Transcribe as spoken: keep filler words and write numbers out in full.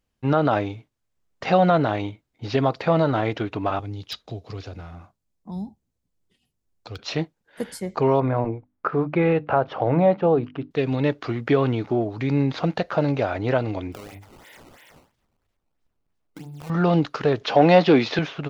갓난 아이, 태어난 아이, 이제 막 태어난 아이들도 많이 죽고 그러잖아. 어? 그렇지? 그치? 그러면 그게 다 정해져 있기 때문에 불변이고 우린 선택하는 게 아니라는 건데. 물론 그래 정해져 있을 수도